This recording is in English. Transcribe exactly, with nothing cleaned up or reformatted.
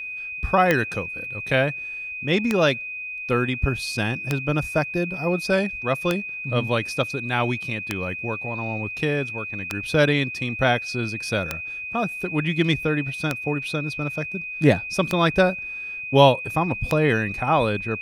prior to COVID, okay? Maybe like thirty percent has been affected, I would say, roughly, mm-hmm. of like stuff that now we can't do, like work one-on-one with kids, work in a group setting, team practices, et cetera. Probably, th- would you give me thirty percent, forty percent has been affected? Yeah. Something like that? Well, if I'm a player in college or